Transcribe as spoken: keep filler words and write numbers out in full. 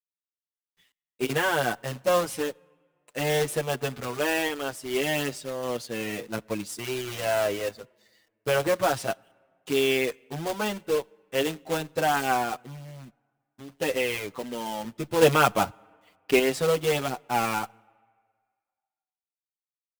Y nada, entonces él se mete en problemas y eso, se, la policía y eso. Pero ¿qué pasa? Que un momento él encuentra un, un te, eh, como un tipo de mapa que eso lo lleva a